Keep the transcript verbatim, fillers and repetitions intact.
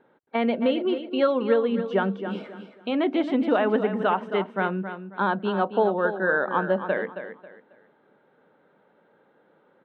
And it made me feel really junky, in addition to I was exhausted from uh, being a poll worker on the third.